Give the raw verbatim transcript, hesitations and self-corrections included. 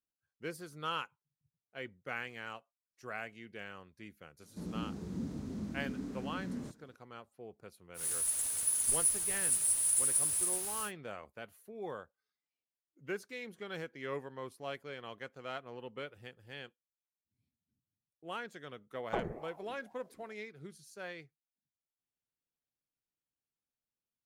This is not a bang out, drag you down defense. This is not. And the Lions are just going to come out full of piss and vinegar. Once again, when it comes to the line, though, that four, this game's going to hit the over most likely, and I'll get to that in a little bit. Hint, hint. Lions are going to go ahead. But if the Lions put up twenty-eight, who's to say